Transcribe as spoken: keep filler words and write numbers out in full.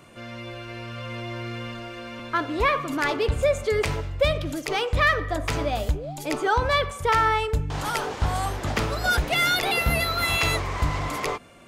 On behalf of my big sisters, thank you for spending time with us today. Until next time. Uh-oh. Look out, Ariel!